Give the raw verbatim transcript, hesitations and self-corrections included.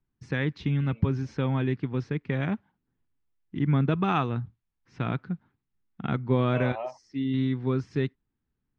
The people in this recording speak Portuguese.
certinho na posição ali que você quer e manda bala, saca? Agora, Aham. se você